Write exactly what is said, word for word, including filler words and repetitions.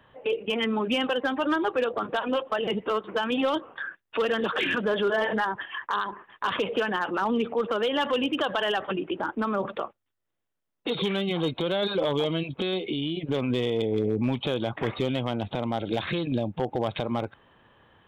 eh, vienen muy bien para San Fernando, pero contando cuáles de todos sus amigos fueron los que nos ayudaron a, a, a gestionarla. Un discurso de la política para la política. No me gustó. Es un año electoral, obviamente, y donde muchas de las cuestiones van a estar mar la agenda un poco va a estar marcada